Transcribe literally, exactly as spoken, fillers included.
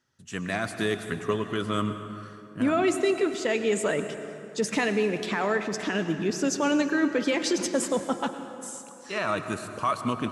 Gymnastics, ventriloquism. You, you know. always think of Shaggy as like just kind of being the coward who's kind of the useless one in the group, but he actually does a lot. Yeah, like this pot smoking